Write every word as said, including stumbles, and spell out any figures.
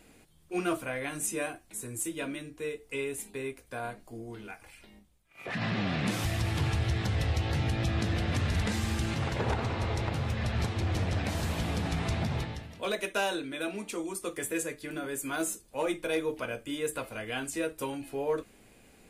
Una fragancia sencillamente espectacular. Hola, ¿qué tal? Me da mucho gusto que estés aquí una vez más. Hoy traigo para ti esta fragancia Tom Ford.